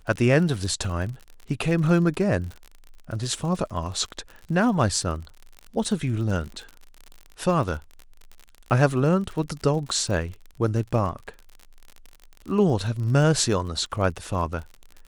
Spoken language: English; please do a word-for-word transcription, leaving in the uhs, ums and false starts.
At the end of this time he came home again, and his father asked, "Now, my son, what have you learnt?" "Father, I have learnt what the dogs say when they bark." "Lord, have mercy on us," cried the father.